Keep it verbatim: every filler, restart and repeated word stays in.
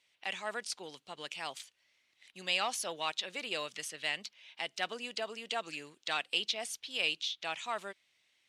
at Harvard School of Public Health. You may also watch a video of this event at w w w dot h s p h dot harvard dot edu.